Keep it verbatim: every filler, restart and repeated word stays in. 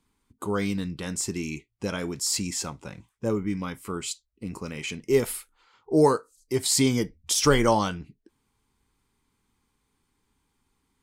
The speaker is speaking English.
grain and density that I would see something. That would be my first inclination. If, or if seeing it straight on